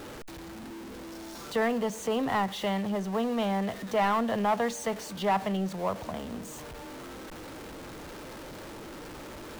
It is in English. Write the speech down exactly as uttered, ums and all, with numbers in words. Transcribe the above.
During this same action, his wingman downed another six Japanese warplanes.